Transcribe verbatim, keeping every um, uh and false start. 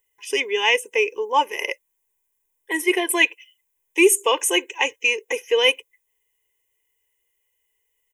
actually realize that they love it. And it's because, like, these books, like, I feel, I feel like